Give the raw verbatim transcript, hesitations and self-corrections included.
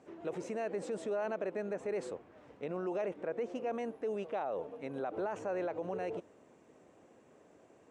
La Oficina de Atención Ciudadana pretende hacer eso, en un lugar estratégicamente ubicado, en la plaza de la comuna de Quintero.